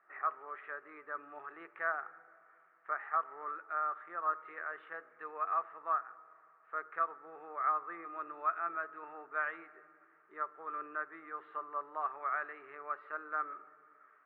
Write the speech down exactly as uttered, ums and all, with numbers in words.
الحر شديدا مهلكا، فحر الآخرة أشد وأفظع، فكربه عظيم وأمده بعيد. يقول النبي صلى الله عليه وسلم: